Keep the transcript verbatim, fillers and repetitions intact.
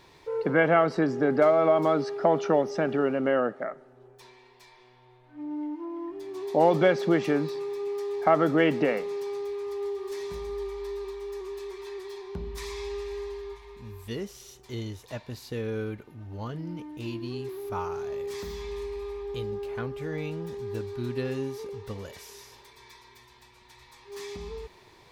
Tibet House is the Dalai Lama's cultural center in America. All best wishes. Have a great day. This is episode one eighty-five, Encountering the Buddha's Bliss.